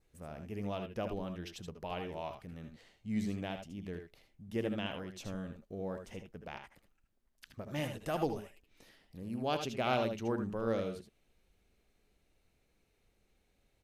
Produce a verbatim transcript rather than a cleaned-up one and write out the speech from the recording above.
uh, getting a lot of double unders to the body lock, and then using that to either get a mat return or take the back. But man, the double leg, you know, you watch a guy like Jordan Burroughs,